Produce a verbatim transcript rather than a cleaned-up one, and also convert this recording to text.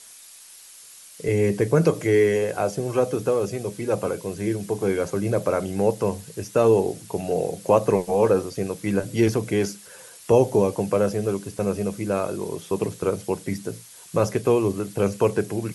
Eh, te cuento que hace un rato estaba haciendo fila para conseguir un poco de gasolina para mi moto. He estado como cuatro horas haciendo fila y eso que es poco a comparación de lo que están haciendo fila los otros transportistas, más que todos los del transporte público.